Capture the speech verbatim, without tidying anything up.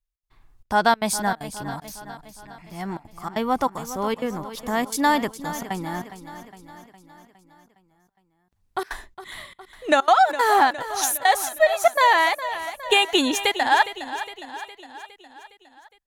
ただ飯なら行きます。でも会話とかそういうの期待しないでくださいね。ノーラ、久しぶりじゃない？元気にしてた？